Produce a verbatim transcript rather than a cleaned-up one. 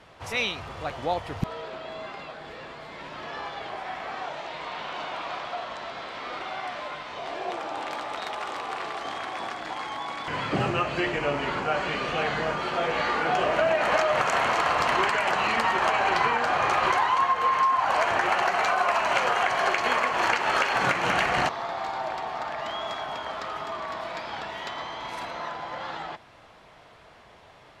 Team like Walter. I'm not picking on you because I think the same one. We're going to use the